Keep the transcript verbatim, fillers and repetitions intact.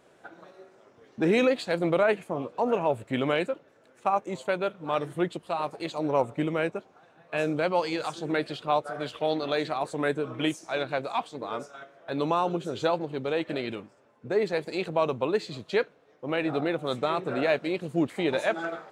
De Helix heeft een bereik van anderhalve kilometer. Gaat iets verder, maar de fabrieksopgave is anderhalve kilometer. En we hebben al eerder afstandsmeters gehad. Het is gewoon een laserafstandsmeter, bliep, en dan geeft de afstand aan. En normaal moest je dan zelf nog je berekeningen doen. Deze heeft een ingebouwde ballistische chip, waarmee die door middel van de data die jij hebt ingevoerd via de app,